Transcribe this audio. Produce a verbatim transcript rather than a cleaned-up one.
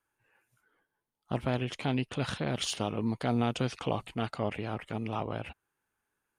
Arferid canu clychau ers talwm gan nad oedd cloc nac oriawr gan lawer.